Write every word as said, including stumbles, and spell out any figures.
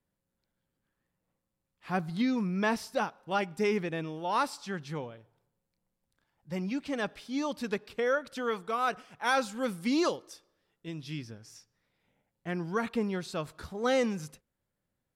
Have you messed up like David and lost your joy? Then you can appeal to the character of God as revealed in Jesus and reckon yourself cleansed